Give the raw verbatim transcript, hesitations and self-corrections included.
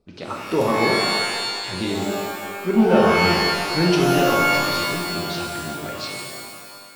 이렇게 압도하고 자기 끌어나가는 그런 존재라고 사실은 묘사할 필요가 있습니다.